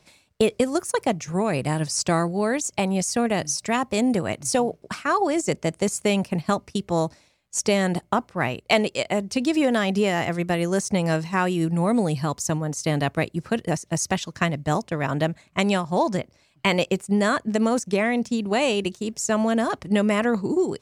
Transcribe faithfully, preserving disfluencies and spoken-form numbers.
It, it looks like a droid out of Star Wars, and you sort of strap into it. So how is it that this thing can help people stand upright? And uh, to give you an idea, everybody listening, of how you normally help someone stand upright, you put a, a special kind of belt around them, and you hold it. And it's not the most guaranteed way to keep someone up, no matter who